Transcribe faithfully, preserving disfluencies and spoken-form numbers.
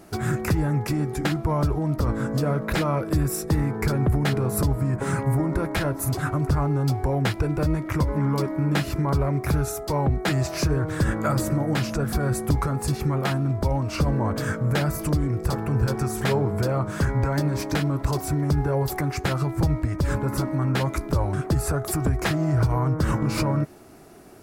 Krian geht überall unter, ja klar, ist eh kein Wunder, so wie Wunderkerzen am Tannenbaum, denn deine Glocken läuten nicht mal am Christbaum. Ich chill erstmal und stell fest, du kannst nicht mal einen bauen. Schau mal, wärst du im Takt und hättest Flow, wär deine Stimme trotzdem in der Ausgangssperre vom Beat, das nennt man Lockdown. Ich sag zu dir Krian und schau